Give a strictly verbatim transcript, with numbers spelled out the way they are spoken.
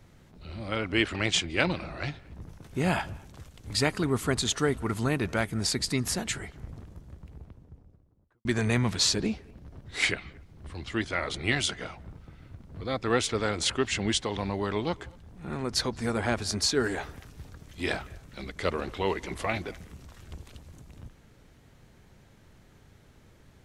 Well, that'd be from ancient Yemen, all right? Yeah. Exactly where Francis Drake would have landed back in the sixteenth century. Could be the name of a city? Yeah, from three thousand years ago. Without the rest of that inscription, we still don't know where to look. Well, let's hope the other half is in Syria. Yeah, and the Cutter and Chloe can find it.